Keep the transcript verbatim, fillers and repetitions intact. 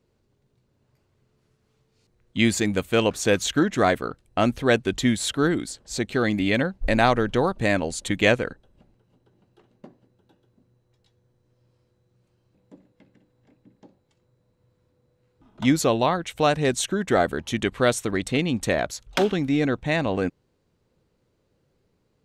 Using the Phillips head screwdriver, unthread the two screws, securing the inner and outer door panels together. Use a large flathead screwdriver to depress the retaining tabs, holding the inner panel in.